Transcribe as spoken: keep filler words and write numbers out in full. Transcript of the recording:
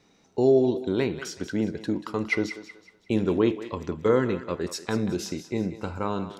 All links between the two countries in the wake of the burning of its embassy in Tehran